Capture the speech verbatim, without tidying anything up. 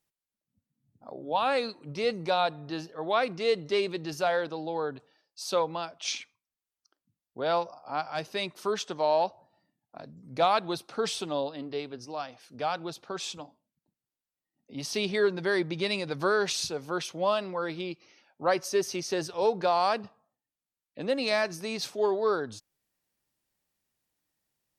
Why did God, des- or why did David desire the Lord so much? Well, I, I think, first of all, uh, God was personal in David's life. God was personal. You see here in the very beginning of the verse, of verse one, where he writes this, he says, "O God," and then he adds these four words,